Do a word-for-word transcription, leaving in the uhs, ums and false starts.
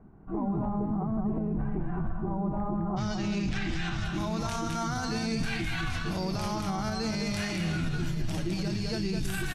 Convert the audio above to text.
مولانا علي مولانا علي علي علي علي